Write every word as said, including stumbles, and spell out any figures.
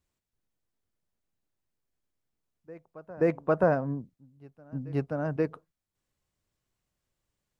देख पता है म, जितना देख